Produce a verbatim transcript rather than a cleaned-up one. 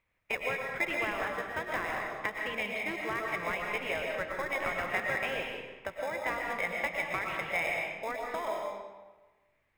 It works pretty well as a sundial, as seen in two black and white videos recorded on November eighth, the four thousand second Martian day, or Sol.